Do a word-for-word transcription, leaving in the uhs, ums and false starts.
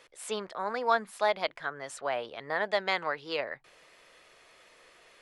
It seemed only one sled had come this way, and none of the men were here.